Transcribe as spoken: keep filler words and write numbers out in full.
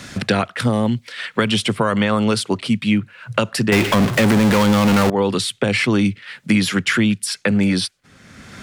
dot com. Register for our mailing list. We'll keep you up to date on everything going on in our world, especially these retreats and these